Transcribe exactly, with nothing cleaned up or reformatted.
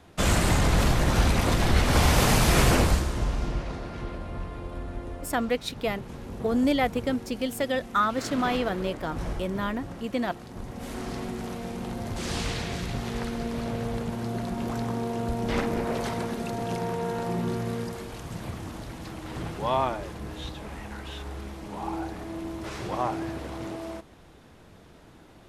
സംരക്ഷിക്കാൻ ഒന്നിലധികം ചികിത്സകൾ ആവശ്യമായി വന്നേക്കാം എന്നാണ് ഇതിനർത്ഥം. Why, mister Anderson? Why? Why?